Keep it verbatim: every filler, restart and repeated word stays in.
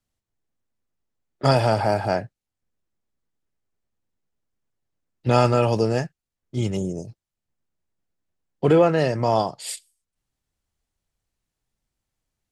はいはいはいはい。ああ、なるほどね。いいねいいね。俺はね、まあ、